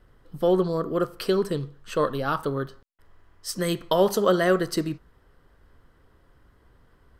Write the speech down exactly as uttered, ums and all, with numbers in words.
Voldemort would have killed him shortly afterward. Snape also allowed it to be